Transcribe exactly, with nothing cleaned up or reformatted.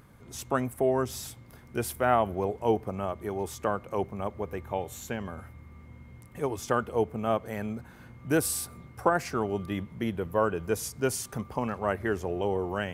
spring force, this valve will open up. It will start to open up what they call simmer. It will start to open up, and this pressure will be diverted. This, this component right here is a lower ring.